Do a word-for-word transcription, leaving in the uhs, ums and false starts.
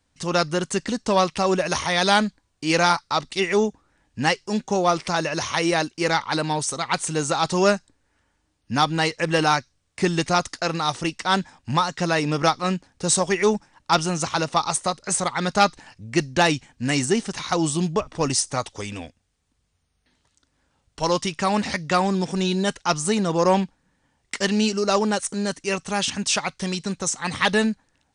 ተወዳደርቲ ክልተ ዋልታው ልዕሊ ሓያላን ኢራ ኣብቂዑ ናይ እንኮ ዋልታ ልዕሊ ሓያል ኢራ ዓለማዊ ስርዓት ስለዝኣተወ ናብ ናይ ዕብለላ ክልታት ቀርኒ ኣፍሪቃን ማእከላይ ምብራቕን ተሰኺዑ ኣብዘን ዝሓለፋ ኣስታት عشرة ዓመታት ግዳይ ናይ ዘይፍትሓዊ ዝንቡዕ ፖሊስታት ኮይኑ ፖለቲካውን ሕጋውን ምኽንይነት ኣብ ዘይነበሮም ቅድሚ ሉላውን ናጽነት ኤርትራ ألف وتسعمائة وتسعة وتسعين